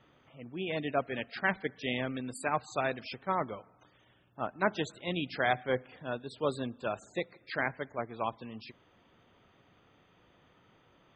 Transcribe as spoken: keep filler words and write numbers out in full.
and we ended up in a traffic jam in the south side of Chicago. Uh, not just any traffic. Uh, this wasn't uh, thick traffic like is often in Chicago.